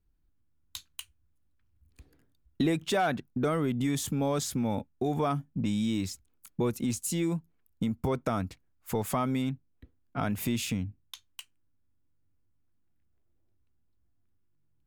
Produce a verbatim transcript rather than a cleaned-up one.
Lake Chad don reduce small small over di years, but e still important for farming and fishing.